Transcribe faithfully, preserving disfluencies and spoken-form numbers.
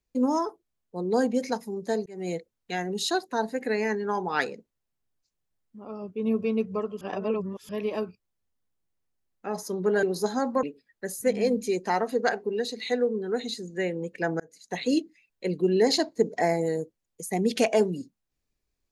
نوع والله بيطلع في منتهى الجمال، يعني مش شرط على فكرة يعني نوع معين. آه، بيني وبينِك برضه سنبله غالي أوي. اه السنبله والزهر برضه. بس إمم. انت تعرفي بقى الجلاش الحلو من الوحش ازاي؟ انك لما تفتحيه الجلاشه بتبقى سميكه قوي.